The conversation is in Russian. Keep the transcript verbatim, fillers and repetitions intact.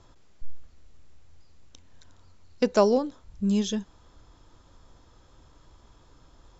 эталон ниже